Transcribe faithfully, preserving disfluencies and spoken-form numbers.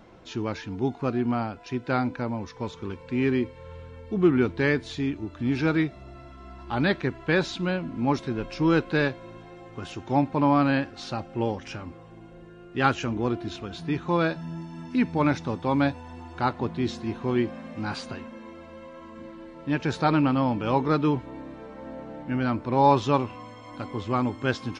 či u vašim bukvarima, čitankama, u školskoj lektiri, u biblioteci, u knjižari, a neke pesme možete da čujete koje su komponovane sa pločama. Ja ću vam govoriti svoje stihove i ponešto o tome kako ti stihovi nastaju. Inače, stanem na Novom Beogradu, imam jedan prozor, takozvanu pesničku